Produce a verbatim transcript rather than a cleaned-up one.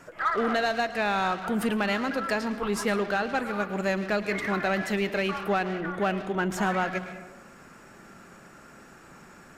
Una dada que confirmarem en tot cas en policia local, perquè recordem que el que ens comentava en Xavier Traït quan, quan començava aquest